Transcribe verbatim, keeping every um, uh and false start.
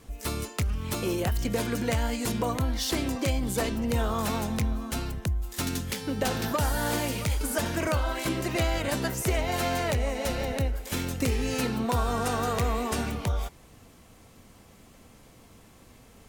Я в тебя влюбляюсь больше день за днем. Давай закроем дверь ото всех, ты мой.